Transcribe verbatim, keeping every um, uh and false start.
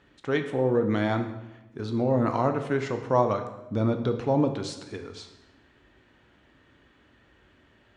Straightforward man is more an artificial product than a diplomatist is.